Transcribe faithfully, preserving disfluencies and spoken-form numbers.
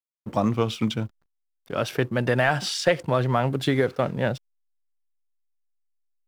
brænde for, synes jeg. Det er også fedt, men den er sagt mig også i mange butikker efterhånden, ja.